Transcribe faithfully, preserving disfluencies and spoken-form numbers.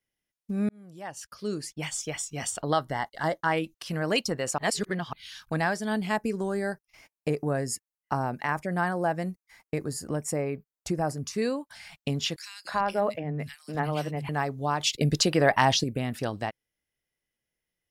Mm, yes, clues. Yes, yes, yes. I love that. I, I can relate to this. When I was an unhappy lawyer, it was um, after nine eleven. It was, let's say, two thousand two in Chicago, and nine eleven. And I watched, in particular, Ashley Banfield, that